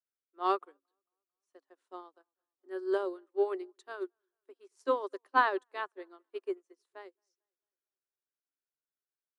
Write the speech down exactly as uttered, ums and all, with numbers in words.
"Margaret," said her father, in a low and warning tone, for he saw the cloud gathering on Higgins's face.